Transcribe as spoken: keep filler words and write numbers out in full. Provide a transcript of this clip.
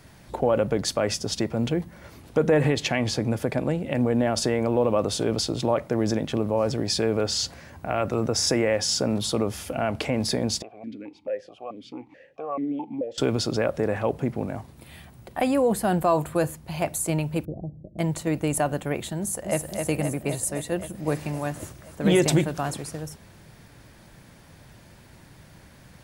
quite a big space to step into. But that has changed significantly, and we're now seeing a lot of other services like the Residential Advisory Service, uh, the, the C A S, and sort of um, CanCern stepping into that space as well. So there are a lot more services out there to help people now. Are you also involved with perhaps sending people into these other directions if, if they're going to be better suited, working with the Residential yeah, Advisory Service?